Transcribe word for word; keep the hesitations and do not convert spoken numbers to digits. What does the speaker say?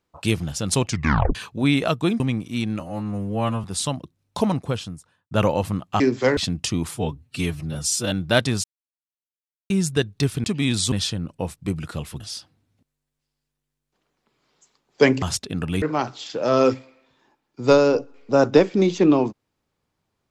forgiveness. And so today, we are going to be in on one of the some common questions that are often asked to forgiveness, and that is, is the definition of biblical forgiveness? Thank you in relation very much. Uh, the, the definition of